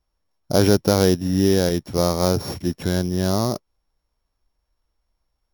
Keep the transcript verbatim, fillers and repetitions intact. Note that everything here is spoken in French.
Ajatar est lié à Aitvaras lituanien.